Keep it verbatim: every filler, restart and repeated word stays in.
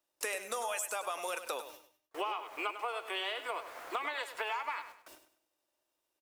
Te no estaba muerto. ¡Wow! No puedo creerlo. ¡No me lo esperaba!